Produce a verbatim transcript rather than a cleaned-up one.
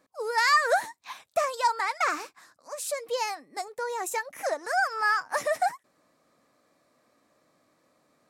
哇哦，弹药满满，顺便能多要箱可乐吗？